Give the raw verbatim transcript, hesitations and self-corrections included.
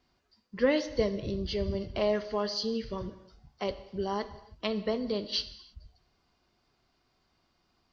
dressed them in German Air Force uniform, add blood, and bandaged